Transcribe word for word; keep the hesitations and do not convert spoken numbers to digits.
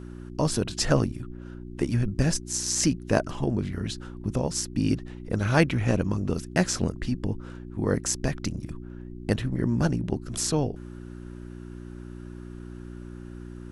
Also to tell you that you had best seek that home of yours with all speed, and hide your head among those excellent people who are expecting you, and whom your money will console.